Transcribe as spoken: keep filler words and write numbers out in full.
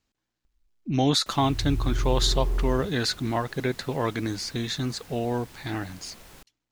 Most content control software is marketed to organizations or parents.